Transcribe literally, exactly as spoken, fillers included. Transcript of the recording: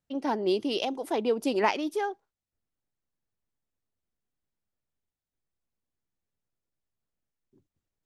Tinh thần ý thì em cũng phải điều chỉnh lại đi chứ.